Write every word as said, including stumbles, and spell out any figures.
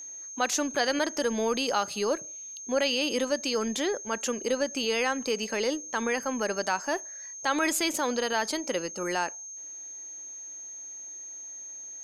மற்றும் பிரதமர் திரு மோடி ஆகியோர் முறையே இருபத்தி ஒன்று மற்றும் இருபத்தி ஏழாம் தேதிகளில் தமிழகம் வருவதாக தமிழிசை சவுந்தரராஜன் தெரிவித்துள்ளார்.